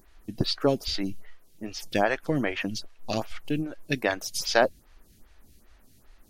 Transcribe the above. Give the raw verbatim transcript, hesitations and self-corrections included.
to the streltsy in static formations, often against set